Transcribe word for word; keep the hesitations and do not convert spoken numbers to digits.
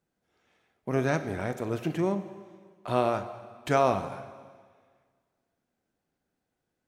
What does that mean? I have to listen to him? Uh, duh.